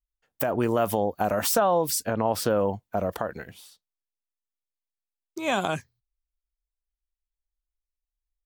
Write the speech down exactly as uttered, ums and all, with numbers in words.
that we level at ourselves and also at our partners. Yeah.